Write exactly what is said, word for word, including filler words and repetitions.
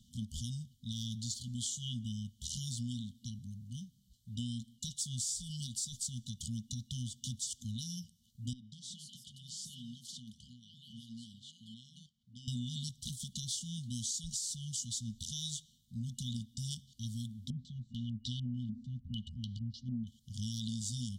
comprend la distribution de treize mille tablettes blancs, de quatre cent six mille sept cent quatre-vingt-quatorze kits scolaires, de deux cent quatre-vingt-cinq mille neuf cent trois manuels scolaires, de l'électrification de cinq cent soixante-treize localités avec deux cent cinquante et un mille quatre cent trois branchements réalisés